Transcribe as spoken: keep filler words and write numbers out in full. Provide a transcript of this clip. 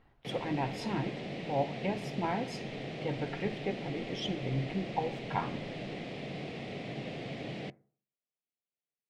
Zu einer Zeit, wo auch erstmals der Begriff der politischen Linken aufkam.